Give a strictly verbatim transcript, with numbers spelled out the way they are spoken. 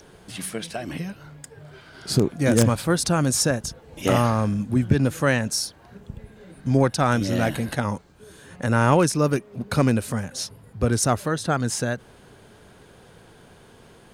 Is your first time here? So yeah, yeah, it's my first time in Sète. Yeah. Um, we've been to France more times yeah. than I can count, and I always love it coming to France. But it's our first time in Sète.